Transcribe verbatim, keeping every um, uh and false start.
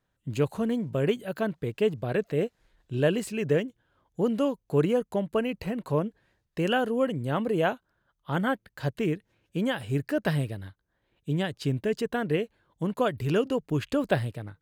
ᱡᱚᱠᱷᱚᱱ ᱤᱧ ᱵᱟᱹᱲᱤᱡ ᱟᱠᱟᱱ ᱯᱮᱠᱮᱡᱽ ᱵᱟᱨᱮᱛᱮ ᱞᱟᱹᱞᱤᱥ ᱞᱤᱫᱟᱹᱧ ᱩᱱᱫᱚ ᱠᱩᱨᱤᱭᱟᱨ ᱠᱳᱢᱯᱟᱱᱤ ᱴᱷᱮᱱ ᱠᱷᱚᱱ ᱛᱮᱞᱟ ᱨᱩᱣᱟᱹᱲ ᱧᱟᱢ ᱨᱮᱭᱟᱜ ᱟᱱᱟᱴ ᱠᱷᱟᱹᱛᱤᱨ ᱤᱧᱟᱹᱜ ᱦᱤᱨᱠᱟᱹ ᱛᱟᱦᱮᱸ ᱠᱟᱱᱟ ᱾ ᱤᱧᱟᱹᱜ ᱪᱤᱱᱛᱟᱹ ᱪᱮᱛᱟᱱ ᱨᱮ ᱩᱱᱠᱩᱣᱟᱜ ᱰᱷᱤᱞᱟᱹᱣ ᱫᱚ ᱯᱩᱥᱴᱟᱹᱣ ᱛᱟᱦᱮᱸ ᱠᱟᱱᱟ ᱾